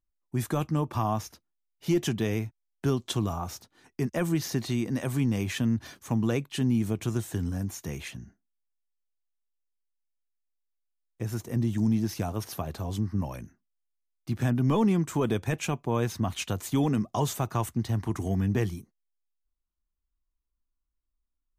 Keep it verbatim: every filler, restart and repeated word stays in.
We've got no past, here today, built to last, in every city, in every nation, from Lake Geneva to the Finland Station. Es ist Ende Juni des Jahres zweitausendneun. Die Pandemonium-Tour der Pet Shop Boys macht Station im ausverkauften Tempodrom in Berlin.